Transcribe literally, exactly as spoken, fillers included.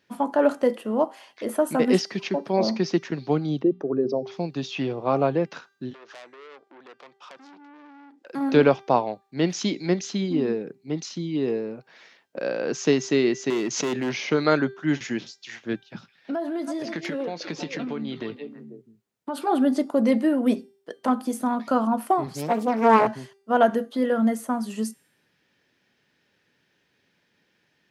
enfants qu'à leur tête, tu vois? Et ça, ça Mais me choque est-ce que tu trop, penses quoi. que c'est une bonne idée pour les enfants de suivre à la lettre les valeurs ou les bonnes pratiques de Mmh, leurs parents? Même si même si, mmh, heu, même si, heu heu, c'est c'est c'est c'est le chemin le plus juste, je veux dire. bah, je me Est-ce que dis tu que penses que c'est une bonne idée? franchement, je me dis qu'au début, oui, tant qu'ils sont encore enfants, Mmh. c'est-à-dire, heu, Mmh. voilà, depuis leur naissance jusqu'à